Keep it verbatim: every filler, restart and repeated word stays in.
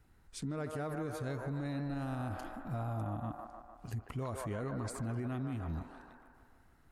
Σήμερα και αύριο θα έχουμε ένα α, διπλό αφιέρωμα στην αδυναμία μου.